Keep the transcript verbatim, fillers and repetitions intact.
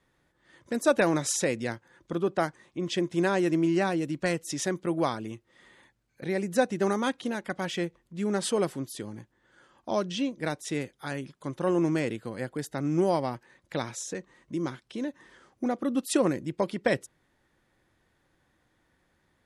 Pensate a una sedia prodotta in centinaia di migliaia di pezzi sempre uguali, realizzati da una macchina capace di una sola funzione. Oggi, grazie al controllo numerico e a questa nuova classe di macchine, una produzione di pochi pezzi